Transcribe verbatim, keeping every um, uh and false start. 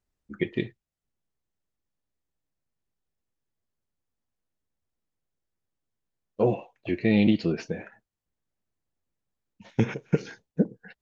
向けて。お、受験エリートですね。